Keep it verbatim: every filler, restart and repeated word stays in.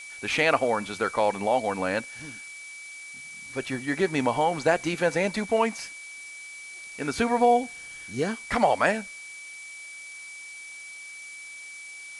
the Shanahorns, as they're called in Longhorn land. But you're you're giving me Mahomes, that defense, and two points in the Super Bowl? Yeah. Come on, man.